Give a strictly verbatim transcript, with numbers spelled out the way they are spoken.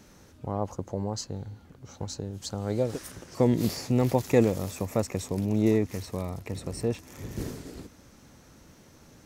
Voilà, après pour moi, c'est, je pense que c'est un régal. Comme n'importe quelle surface, qu'elle soit mouillée ou qu'elle soit, qu'elle soit sèche,